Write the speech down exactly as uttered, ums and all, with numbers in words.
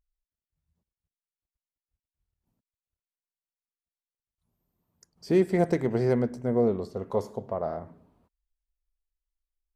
Sí, fíjate que precisamente tengo de los del Costco para,